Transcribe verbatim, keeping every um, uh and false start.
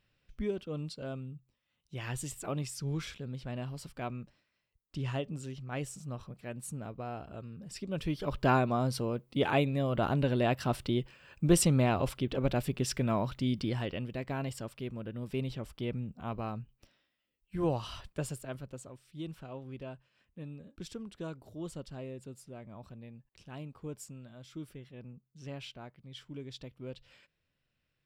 spürt und ähm, ja, es ist jetzt auch nicht so schlimm. Ich meine, Hausaufgaben, die halten sich meistens noch in Grenzen, aber ähm, es gibt natürlich auch da immer so die eine oder andere Lehrkraft, die ein bisschen mehr aufgibt, aber dafür gibt es genau auch die, die halt entweder gar nichts aufgeben oder nur wenig aufgeben, aber joa, das ist einfach, dass auf jeden Fall auch wieder ein bestimmter großer Teil sozusagen auch in den kleinen, kurzen äh, Schulferien sehr stark in die Schule gesteckt wird.